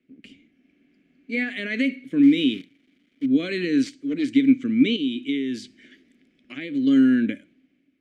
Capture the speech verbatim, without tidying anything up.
Yeah, and I think for me, what it is, what it is given for me is I've learned